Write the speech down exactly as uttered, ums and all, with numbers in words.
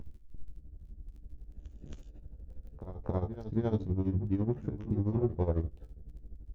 Как связывают девушек, не вырубают.